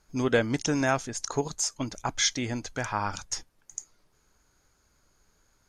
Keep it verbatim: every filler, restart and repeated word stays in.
Nur der Mittelnerv ist kurz und abstehend behaart.